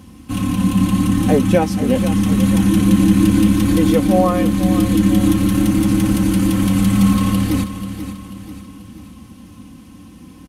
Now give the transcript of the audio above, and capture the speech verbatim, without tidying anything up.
I adjusted it. Here's your horn.